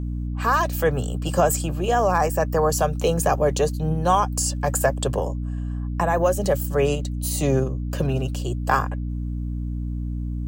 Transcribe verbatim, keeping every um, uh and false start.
had for me, because he realized that there were some things that were just not acceptable. And I wasn't afraid to communicate that.